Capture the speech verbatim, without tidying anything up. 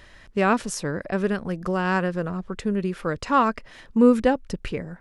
The officer, evidently glad of an opportunity for a talk, moved up to Pierre.